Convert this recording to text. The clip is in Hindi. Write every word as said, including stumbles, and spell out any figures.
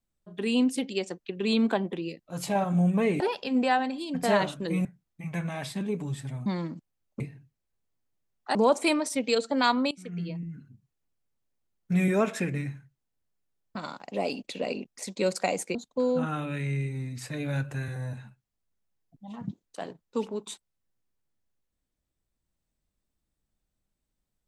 ड्रीम सिटी है, सबकी ड्रीम कंट्री है। अच्छा मुंबई। अरे इंडिया में नहीं, अच्छा इंटरनेशनल। इंटरनेशनली पूछ रहा हूँ। हम्म बहुत फेमस सिटी है, उसका नाम में ही सिटी है। New York city. हाँ right right, city of sky scraper उसको। हाँ भाई सही बात है। है ना। चल तू पूछ।